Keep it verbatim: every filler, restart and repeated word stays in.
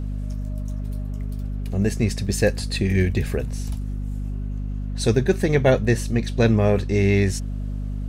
And this needs to be set to difference. So the good thing about this mix blend mode is